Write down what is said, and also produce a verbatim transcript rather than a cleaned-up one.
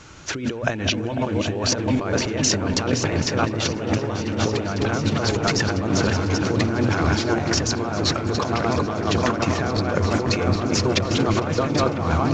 Three-door energy one point four seven five P S in metallic paint. Initial rental forty-nine pounds plus forty-seven months of one hundred forty-nine pounds. Excess miles over contract mileage of twenty thousand over forty-eight months. Charging a five-star